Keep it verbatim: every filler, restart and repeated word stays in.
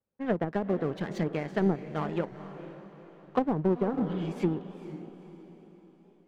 為大家報道詳細嘅新聞內容。國防部長二是